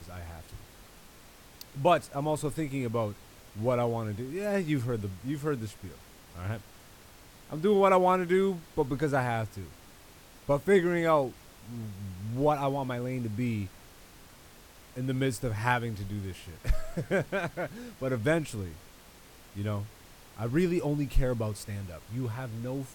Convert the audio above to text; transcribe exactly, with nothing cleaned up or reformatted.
I have to. But I'm also thinking about what I want to do. Yeah, you've heard the you've heard the spiel. All right. I'm doing what I want to do, but because I have to. But figuring out what I want my lane to be in the midst of having to do this shit. But eventually, you know, I really only care about stand-up. You have no